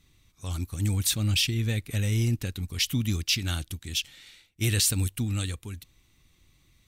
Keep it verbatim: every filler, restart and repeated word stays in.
valamikor a nyolcvanas évek elején, tehát amikor a stúdiót csináltuk, és éreztem, hogy túl nagy a politi-